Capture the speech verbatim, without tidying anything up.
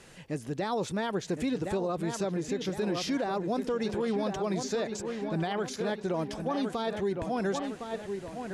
as the Dallas Mavericks defeated the, the Philadelphia seventy-sixers in a shootout, one thirty-three to one twenty-six. The Mavericks connected on twenty-five three-pointers.